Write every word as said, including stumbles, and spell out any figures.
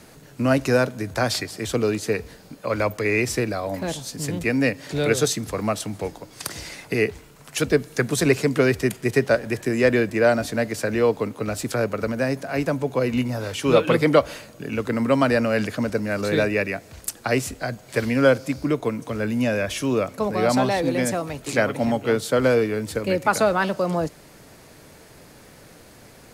No hay que dar detalles, eso lo dice la O P S, la O M S, claro. ¿se, ¿se entiende? Claro. Pero eso es informarse un poco. Eh, yo te, te puse el ejemplo de este, de, este, de este diario de tirada nacional que salió con, con las cifras departamentales. Ahí, ahí tampoco hay líneas de ayuda. Por ejemplo, lo que nombró María Noel, déjame terminar, lo sí. de la diaria. Ahí terminó el artículo con, con la línea de ayuda. Como cuando digamos, se habla de violencia doméstica. Claro, como que se habla de violencia doméstica. Que de paso además lo podemos decir.